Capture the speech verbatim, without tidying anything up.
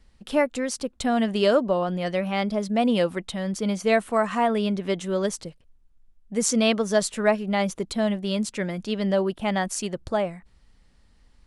The characteristic tone of the oboe, on the other hand, has many overtones and is therefore highly individualistic. This enables us to recognize the tone of the instrument even though we cannot see the player.